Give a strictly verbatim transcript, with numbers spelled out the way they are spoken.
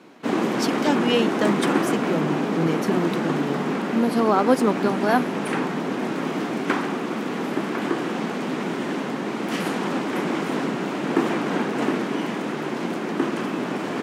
식탁 위에 있던 초록색 병이 눈에 들어오더군요. 엄마 저거 아버지 먹던 거야?